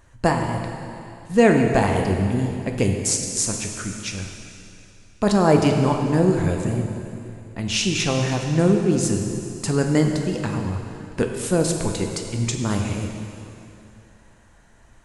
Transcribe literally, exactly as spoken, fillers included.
Bad, very bad in me against such a creature. But I did not know her then, and she shall have no reason to lament the hour that first put it into my head.